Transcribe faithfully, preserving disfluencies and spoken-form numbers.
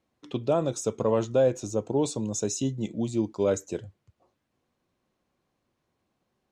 данных сопровождается запросом на соседний узел кластера.